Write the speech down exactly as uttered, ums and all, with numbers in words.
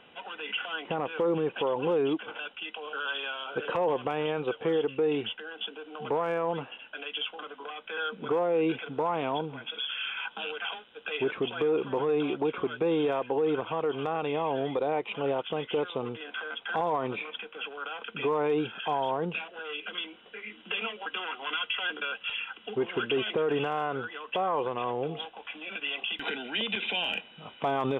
kind of threw me for a loop. The color bands appear to be brown, gray, brown, which would be, which would be, I believe, one hundred ninety ohm, but actually I think that's an orange, gray, orange, which would be thirty-nine thousand ohms. You can redefine. I found this